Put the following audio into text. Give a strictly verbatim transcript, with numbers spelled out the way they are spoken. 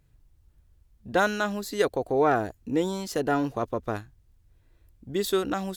Dan n'ahosu yɛ kɔkɔɔ a n'enyi nhyɛ da nhwa papa. Bi so n'ahosu